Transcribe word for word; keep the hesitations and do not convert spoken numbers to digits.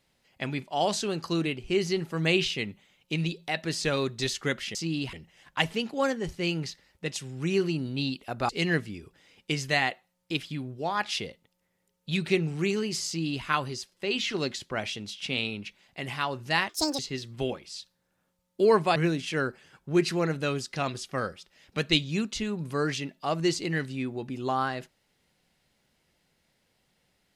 And we've also included his information in the episode description. See, I think one of the things that's really neat about this interview is that if you watch it, you can really see how his facial expressions change and how that changes his voice. Or if I'm really sure which one of those comes first. But the YouTube version of this interview will be live